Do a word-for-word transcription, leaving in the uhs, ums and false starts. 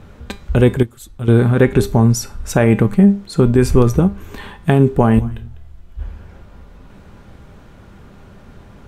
rec, rec response site. Okay, so this was the endpoint.